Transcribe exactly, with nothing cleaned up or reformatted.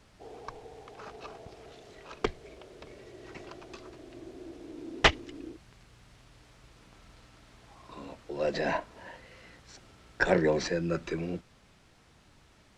おばあちゃんすっかりお世話になってもう。